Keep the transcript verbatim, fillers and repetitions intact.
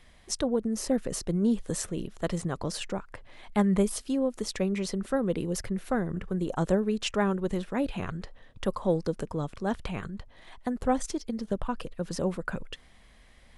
a wooden surface beneath the sleeve that his knuckles struck, and this view of the stranger's infirmity was confirmed when the other reached round with his right hand, took hold of the gloved left hand, and thrust it into the pocket of his overcoat.